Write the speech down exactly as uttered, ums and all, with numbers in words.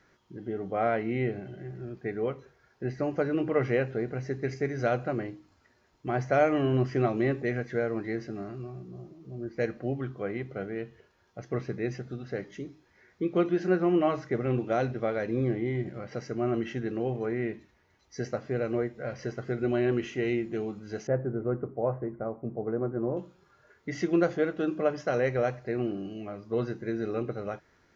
de Birubá aí no interior, eles estão fazendo um projeto aí para ser terceirizado também. Mas está no, no finalmente, aí já tiveram audiência no, no, no Ministério Público aí para ver as procedências, tudo certinho. Enquanto isso, nós vamos nós quebrando o galho devagarinho aí. Essa semana mexi de novo aí, sexta-feira à noite, sexta-feira de manhã mexi aí, deu dezessete, dezoito postes aí que tava com problema de novo. E segunda-feira eu tô indo para Vista Alegre lá, que tem um, umas doze, treze lâmpadas lá.